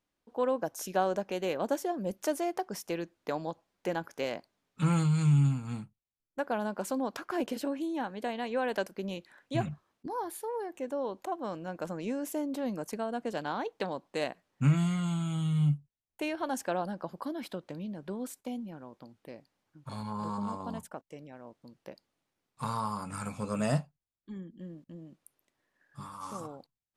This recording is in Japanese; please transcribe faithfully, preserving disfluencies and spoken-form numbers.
ところが違うだけで、私はめっちゃ贅沢してるって思ってなくて、うんうんうんだからなんかその高い化粧品やみたいな言われた時に、いや、うん。まあそうやけど、多分なんかその優先順位が違うだけじゃないって思って、っうん。うーん。ていう話から、なんか他の人ってみんなどうしてんやろうと思って、なんかどこにお金あ使ってんやろうと思って。あ、ああ、なるほどね。うんうんうん。ああ。そう。